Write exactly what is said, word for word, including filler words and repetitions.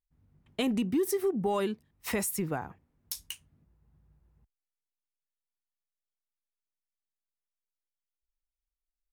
in the Beautiful Boil Festival.